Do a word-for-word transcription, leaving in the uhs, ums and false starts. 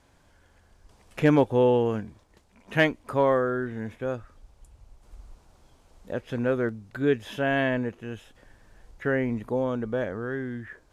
chemical and tank cars and stuff. That's another good sign that this train's going to Baton Rouge.